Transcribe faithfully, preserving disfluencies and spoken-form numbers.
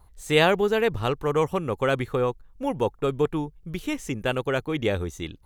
Share বজাৰে ভাল প্ৰদৰ্শন নকৰা বিষয়ক মোৰ বক্তব্যটো বিশেষ চিন্তা নকৰাকৈ দিয়া হৈছিল।